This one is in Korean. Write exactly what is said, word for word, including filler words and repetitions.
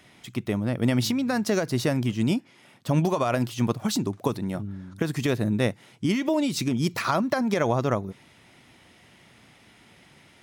수 있기 때문에 왜냐하면 시민단체가 제시하는 기준이 정부가 말하는 기준보다 훨씬 높거든요. 음. 그래서 규제가 되는데 일본이 지금 이 다음 단계라고 하더라고요.